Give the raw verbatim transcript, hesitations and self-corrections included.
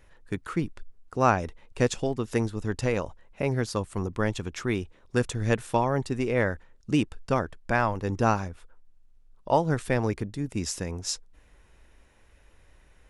could creep, glide, catch hold of things with her tail, hang herself from the branch of a tree, lift her head far into the air, leap, dart, bound, and dive. All her family could do these things.